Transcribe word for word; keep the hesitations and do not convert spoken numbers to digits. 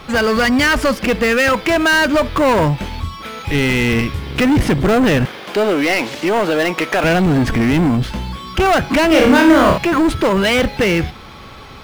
A los dañazos que te veo. ¿Qué más, loco? Eh... ¿Qué dice, brother? Todo bien. Y vamos a ver en qué carrera nos inscribimos. ¡Qué bacán, hermano! ¡Qué gusto verte!